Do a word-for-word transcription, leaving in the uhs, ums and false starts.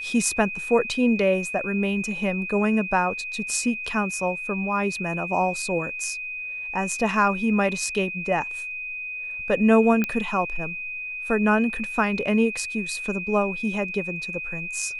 he spent the fourteen days that remained to him going about to seek counsel from wise men of all sorts, as to how he might escape death. But no one could help him, for none could find any excuse for the blow he had given to the prince.